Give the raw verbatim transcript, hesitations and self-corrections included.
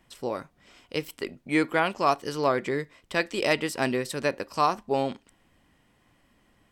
floor. If the, your ground cloth is larger, tuck the edges under so that the cloth won't